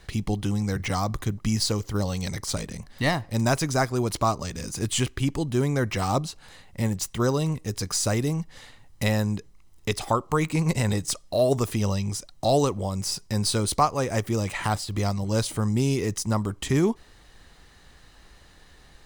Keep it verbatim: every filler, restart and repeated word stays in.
people doing their job could be so thrilling and exciting. Yeah. And that's exactly what Spotlight is. It's just people doing their jobs, and it's thrilling, it's exciting, and it's heartbreaking, and it's all the feelings all at once. And so Spotlight, I feel like, has to be on the list. For me, it's number two.